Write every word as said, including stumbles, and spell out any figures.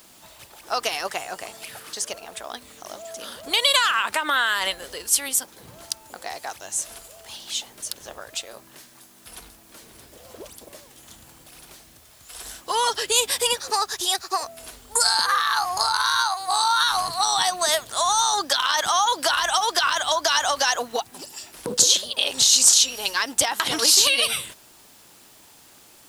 Okay, okay, okay. Just kidding, I'm trolling. Hello, team. No, no, no! Come on! Seriously. Okay, I got this. Patience is a virtue. Oh! Oh, I lived! Oh, God! Oh, God! Oh, God! Oh, God! Oh, God! What? Cheating. She's cheating. I'm definitely I'm cheating. cheating.